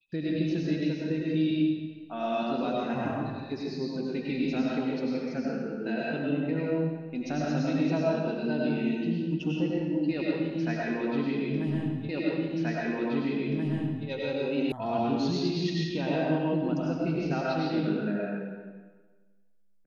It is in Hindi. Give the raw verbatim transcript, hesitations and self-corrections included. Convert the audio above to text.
तरीके से देख सकते हैं कि आ, मतलब आप ध्यान तरीके से सोच सकते हैं कि इंसान क्यों समय के साथ बदलता है। पर मैं कह रहा हूँ इंसान समय के साथ बदलता भी है, लेकिन कुछ होता है कि उनकी अपनी एक साइकोलॉजी भी होती है, उनकी अपनी एक साइकोलॉजी भी होती है कि अगर इन और दूसरी चीज की क्या है, वो अपने मतलब के हिसाब से ही बदल रहा है।